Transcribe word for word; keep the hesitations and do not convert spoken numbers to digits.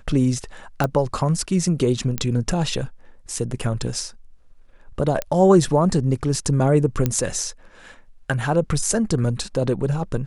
pleased at Bolkonsky's engagement to Natasha," said the Countess. "But I always wanted Nicholas to marry the princess, and had a presentiment that it would happen."